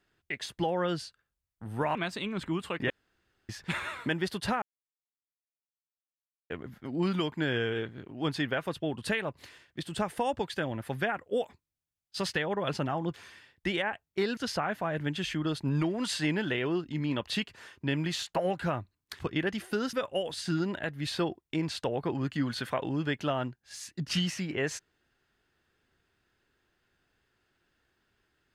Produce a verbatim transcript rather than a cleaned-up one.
explorers, rock... En masse engelske udtryk. Ja. Men hvis du tager udelukkende, uanset hvad for et sprog du taler, hvis du tager forbogstaverne for hvert ord, så staver du altså navnet. Det er ellevte sci-fi adventure shooters nogensinde lavet i min optik, nemlig Stalker. På et af de fedeste år siden, at vi så en Stalker-udgivelse fra udvikleren G C S.